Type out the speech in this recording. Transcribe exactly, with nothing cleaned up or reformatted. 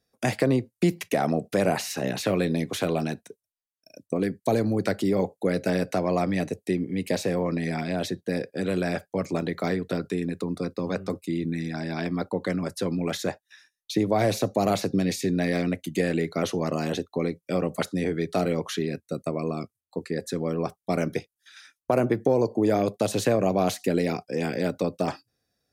ehkä niin pitkään mun perässä ja se oli niin kuin sellainen, että, että oli paljon muitakin joukkueita ja tavallaan mietittiin, mikä se on ja, ja sitten edelleen Portlandin kanssa juteltiin, niin tuntui, että ovet on kiinni ja, ja en mä kokenut, että se on mulle se siinä vaiheessa paras, että menisi sinne ja jonnekin G-liigaan suoraan ja sitten kun oli Euroopasta niin hyviä tarjouksia, että tavallaan koki, että se voi olla parempi, parempi polku ja ottaa se seuraava askel ja, ja, ja tota,